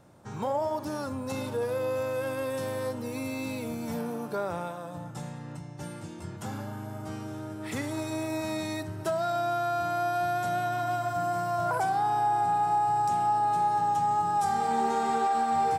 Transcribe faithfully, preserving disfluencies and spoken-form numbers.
모든 일의 이유가 있다.